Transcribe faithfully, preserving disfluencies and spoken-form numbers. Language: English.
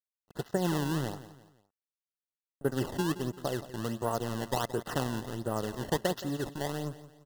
The family meal that received in Christ and been brought in, adopted sons and daughters. In fact, actually this morning,